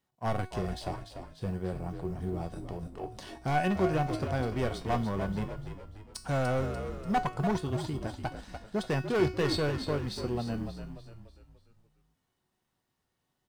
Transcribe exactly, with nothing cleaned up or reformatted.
arkeensa sen verran, kun hyvältä tuntuu. Ää, ennen kuin otetaan tuosta päivän vieras langoille, niin ää, napakka muistutus siitä, että jos teidän työyhteisö toimisi sellainen